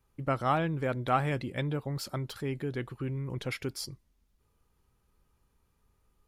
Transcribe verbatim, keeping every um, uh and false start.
Die Liberalen werden daher die Änderungsanträge der Grünen unterstützen.